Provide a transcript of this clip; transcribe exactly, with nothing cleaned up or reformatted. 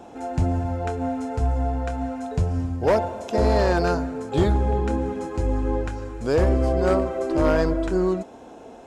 What can I do? There's no time to